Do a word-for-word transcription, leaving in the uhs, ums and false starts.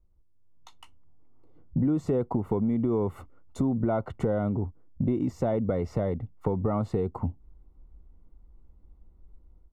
Blue circle for middle of two black triangle dey side by side for brown circle.